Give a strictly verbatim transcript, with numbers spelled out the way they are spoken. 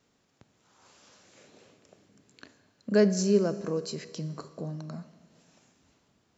годзилла против кинг конга